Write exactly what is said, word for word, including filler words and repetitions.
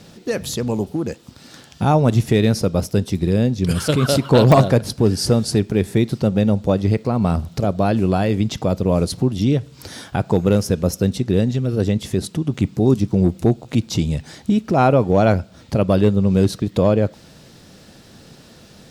Deve ser uma loucura. Há uma diferença bastante grande, mas quem se coloca à disposição de ser prefeito também não pode reclamar. O trabalho lá é vinte e quatro horas por dia, a cobrança é bastante grande, mas a gente fez tudo o que pôde com o pouco que tinha. E, claro, agora, trabalhando no meu escritório,